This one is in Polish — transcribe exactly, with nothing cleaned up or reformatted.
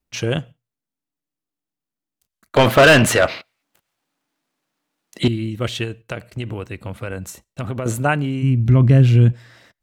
Czy? Konferencja. I właśnie tak, nie było tej konferencji. Tam chyba znani blogerzy